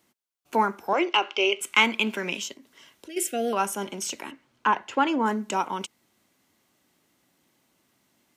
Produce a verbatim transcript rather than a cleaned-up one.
For important updates and information, please follow us on Instagram at twenty-one dot on.